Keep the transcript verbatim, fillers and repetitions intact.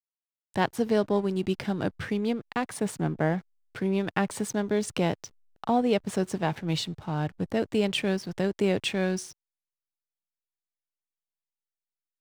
That's available when you become a Premium Access member. Premium Access members get all the episodes of Affirmation Pod without the intros, without the outros.